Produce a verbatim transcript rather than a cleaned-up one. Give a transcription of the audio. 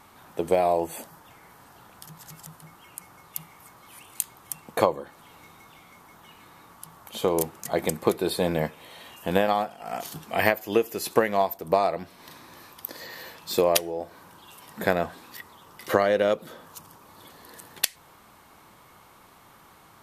the valve cover. So I can put this in there. And then I, I have to lift the spring off the bottom. So I will kind of pry it up.